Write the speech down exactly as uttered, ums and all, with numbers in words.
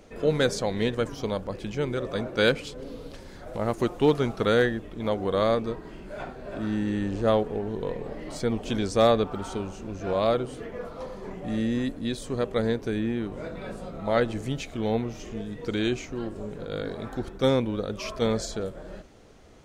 Comercialmente vai funcionar a partir de janeiro, está em teste, mas já foi toda entregue, inaugurada e já sendo utilizada pelos seus usuários, e isso representa aí mais de vinte quilômetros de trecho, é, encurtando a distância